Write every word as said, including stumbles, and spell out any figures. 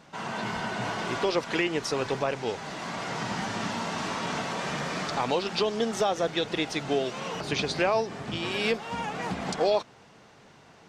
И тоже вклинится в эту борьбу. А может, Джон Минза забьет третий гол. Осуществлял и... Ох!